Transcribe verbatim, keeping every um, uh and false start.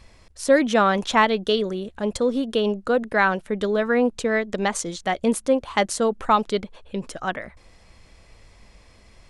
Sir John chatted gaily until he gained good ground for delivering to her the message that instinct had so prompted him to utter.